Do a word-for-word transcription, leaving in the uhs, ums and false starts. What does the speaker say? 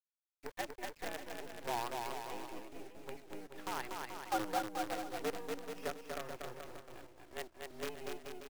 Your ethic is wrong, wasting time, unnecessary, with, with, with, just, and then, then, maybe,